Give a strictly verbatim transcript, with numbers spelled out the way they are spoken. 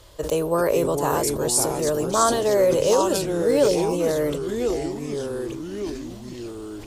that they were able to ask were severely monitored. It was really weird.